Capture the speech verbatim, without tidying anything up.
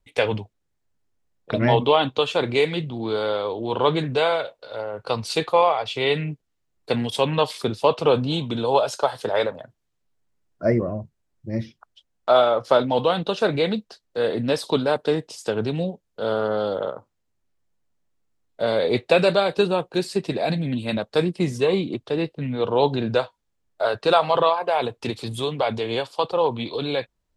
تاخده. تمام. الموضوع انتشر جامد و... والراجل ده آه، كان ثقة، عشان كان مصنف في الفترة دي باللي هو أذكى واحد في العالم يعني. ايوه اه. ماشي. آه، فالموضوع انتشر جامد. آه، الناس كلها ابتدت تستخدمه. آه، آه، ابتدى بقى تظهر قصة الأنمي من هنا. ابتدت ازاي؟ ابتدت إن الراجل ده آه، طلع مرة واحدة على التلفزيون بعد غياب فترة، وبيقول لك